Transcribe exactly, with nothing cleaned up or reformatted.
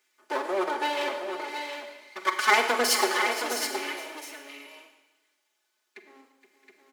と思うので、また変えてほしく変えてほしくないんですよね。